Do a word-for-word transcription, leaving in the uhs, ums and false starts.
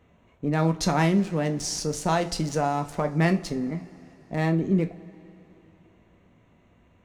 In our times when societies are fragmenting and inequality